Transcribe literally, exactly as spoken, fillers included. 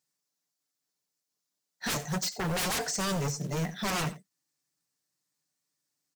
はい、はちこ、まあ、約さんですね。はい。